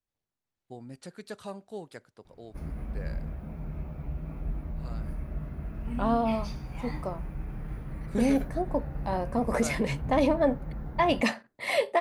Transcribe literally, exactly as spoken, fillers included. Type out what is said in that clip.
こうめちゃくちゃ観光客とか多くって、はああ、そっか。い。ね、韓国、あ、韓国じゃない、台湾、タイか。